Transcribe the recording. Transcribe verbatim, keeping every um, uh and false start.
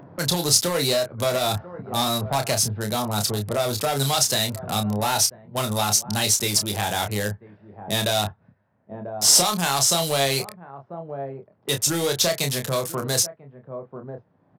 I haven't told the story yet, but uh, on the podcast since we were gone last week. But I was driving the Mustang on the last one of the last nice days we had out here, and uh, somehow, some way, it threw a check engine code for miss